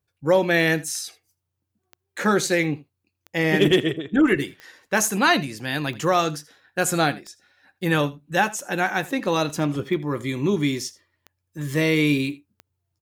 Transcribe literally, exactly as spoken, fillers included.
romance, cursing, and nudity. That's the nineties, man. Like drugs, that's the nineties. You know, that's, and I, I think a lot of times when people review movies, they